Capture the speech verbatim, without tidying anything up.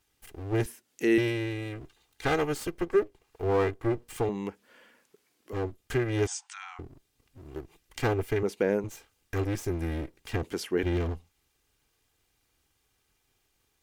with a kind of a supergroup or a group from uh, previous uh, kind of famous bands, at least in the campus radio